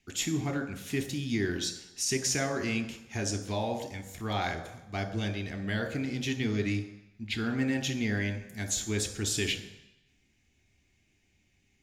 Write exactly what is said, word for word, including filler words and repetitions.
For two hundred fifty years, Sig Sauer Incorporated has evolved and thrived by blending American ingenuity, German engineering, and Swiss precision.